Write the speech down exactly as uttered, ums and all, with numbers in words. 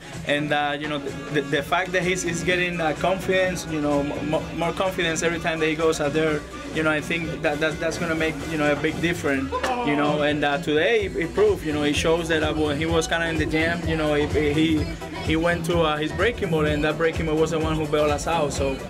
And uh, you know, the, the fact that he's, he's getting uh, confidence, you know, more, more confidence every time that he goes out there, you know, I think that, that that's going to make, you know, a big difference, you know. And uh, today it, it proved, you know, it shows that uh, when he was kind of in the jam, you know, he he, he went to uh, his breaking ball, and that breaking ball was the one who bailed us out. So